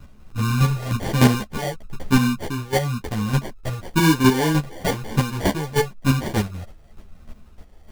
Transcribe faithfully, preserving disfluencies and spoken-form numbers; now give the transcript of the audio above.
The movement showed arc between two long points and through the old house in the silver interior.